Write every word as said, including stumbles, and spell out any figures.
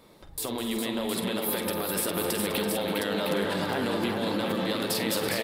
Someone you may know has been affected by this epidemic in one way or another. I know we won't never be able to change the past.